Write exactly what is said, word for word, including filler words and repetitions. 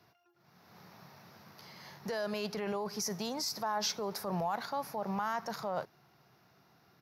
De meteorologische dienst waarschuwt voor morgen voor matige